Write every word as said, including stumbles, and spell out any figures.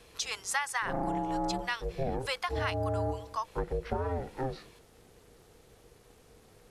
truyền ra giả của lực lượng chức năng về tác hại của đồ uống có